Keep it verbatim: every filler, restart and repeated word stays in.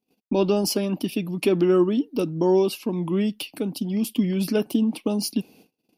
Modern scientific vocabulary that borrows from Greek continues to use Latin transliteration.